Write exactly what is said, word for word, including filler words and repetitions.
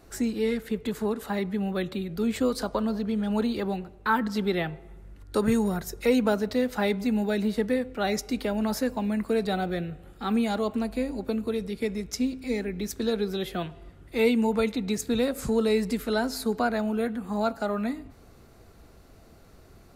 Galaxy A fifty-four five B মোবাইলটি দুইশো ছাপ্পান্ন জিবি মেমোরি এবং আট জিবি র্যাম। তো ভিউয়ার্স, এই বাজেটে ফাইভ জি মোবাইল হিসেবে প্রাইসটি কেমন আছে কমেন্ট করে জানাবেন। আমি আরও আপনাকে ওপেন করে দেখিয়ে দিচ্ছি এর ডিসপ্লে রেজুলেশন। এই মোবাইলটির display full HD plus super AMOLED হওয়ার কারণে